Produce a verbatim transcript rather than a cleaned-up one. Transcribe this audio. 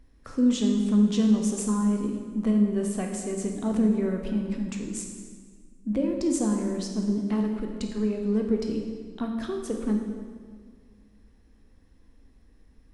exclusion from general society than the sex is in other European countries. Their desires of an adequate degree of liberty are consequent